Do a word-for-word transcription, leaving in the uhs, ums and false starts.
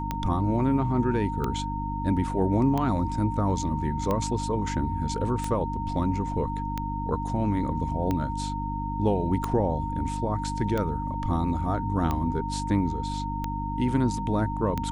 upon one in a hundred acres, and before one mile in ten thousand of the exhaustless ocean has ever felt the plunge of hook or combing of the haul nets, lo, we crawl in flocks together upon the hot ground that stings us, even as the black grubs